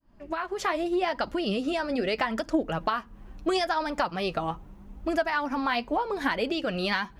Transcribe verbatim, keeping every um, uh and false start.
ว่าผู้ชายเหี้ยกับผู้หญิงเหี้ยมันอยู่ด้วยกันก็ถูกแล้วปะมึงจะเอามันกลับมาอีกเหรอมึงจะไปเอาทำไมกูว่ามึงหาได้ดีกว่านี้นะ